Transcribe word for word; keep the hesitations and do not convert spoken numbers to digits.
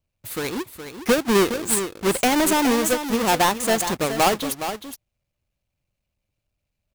Free? Free? Good news! With Amazon Music, you have access to the largest